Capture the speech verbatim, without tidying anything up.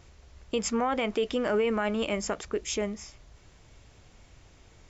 It's more than taking away money and subscriptions.